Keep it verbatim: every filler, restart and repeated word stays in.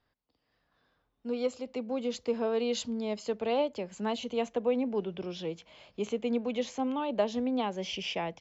ну если ты будешь ты говоришь мне все про этих значит я с тобой не буду дружить если ты не будешь со мной даже меня защищать